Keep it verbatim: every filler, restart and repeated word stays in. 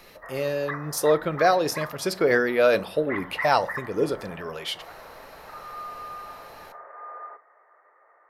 in Silicon Valley, San Francisco area, and holy cow, think of those affinity relations.